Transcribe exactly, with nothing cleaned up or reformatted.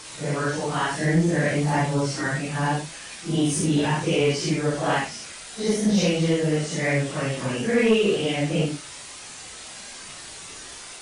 their virtual classrooms that are inside Wilson Marketing Hub needs to be updated to reflect just some changes with Instagram in twenty twenty-three, and I think